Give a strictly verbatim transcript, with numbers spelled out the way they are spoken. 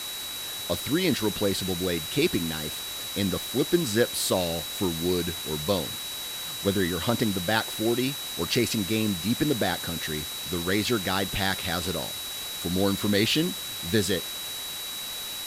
a three inch replaceable blade caping knife, and the Flip and Zip saw for wood or bone. Whether you're hunting the back forty or chasing game deep in the backcountry, the Razor Guide Pack has it all. For more information, visit